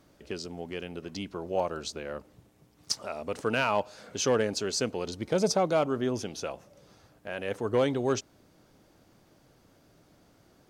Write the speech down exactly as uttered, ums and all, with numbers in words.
and we'll get into the deeper waters there. Uh, but for now, the short answer is simple. It is because it's how God reveals himself. And if we're going to worship